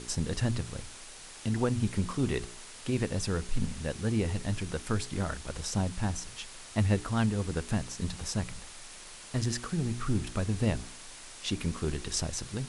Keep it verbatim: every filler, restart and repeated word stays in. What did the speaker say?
listened attentively, and when he concluded, gave it as her opinion that Lydia had entered the first yard by the side passage and had climbed over the fence into the second. As is clearly proved by the veil, she concluded decisively.